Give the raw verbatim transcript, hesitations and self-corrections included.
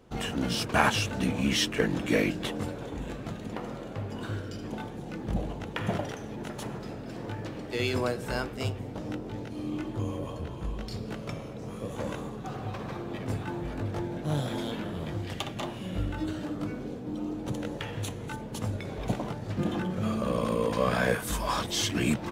Past the eastern gate. Do you want something? Oh, I fought sleep.